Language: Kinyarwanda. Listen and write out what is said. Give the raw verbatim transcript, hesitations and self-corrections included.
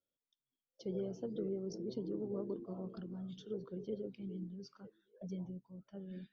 Icyo gihe yasabye ubuyobozi bw'icyo gihugu guhaguruka bukarwanya icuruzwa ry'ibiyobyabwenge na ruswa hagendewe ku butabera